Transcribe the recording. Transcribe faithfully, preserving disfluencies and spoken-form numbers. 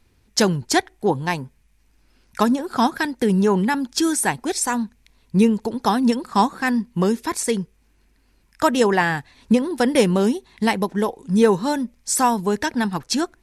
trồng chất của ngành. Có những khó khăn từ nhiều năm chưa giải quyết xong, nhưng cũng có những khó khăn mới phát sinh. Có điều là những vấn đề mới lại bộc lộ nhiều hơn so với các năm học trước,